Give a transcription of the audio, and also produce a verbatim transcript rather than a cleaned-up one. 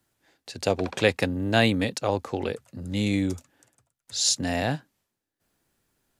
to double click and name it. I'll call it new snare.